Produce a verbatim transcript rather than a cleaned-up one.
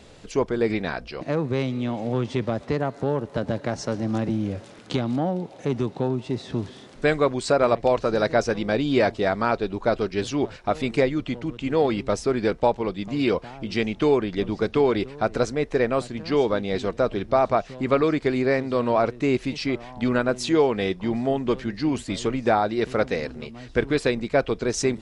Il suo pellegrinaggio. Eu venho oggi battere a porta da casa di Maria, che amò ed educò Gesù. Vengo a bussare alla porta della casa di Maria, che ha amato ed educato Gesù, affinché aiuti tutti noi, i pastori del popolo di Dio, i genitori, gli educatori, a trasmettere ai nostri giovani, ha esortato il Papa, i valori che li rendono artefici di una nazione e di un mondo più giusti, solidali e fraterni. Per questo ha indicato tre semplici